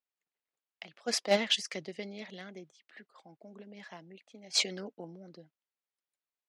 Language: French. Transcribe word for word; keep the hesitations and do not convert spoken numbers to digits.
Elle prospère jusqu'à devenir l'un des dix plus grands conglomérats multinationaux au monde.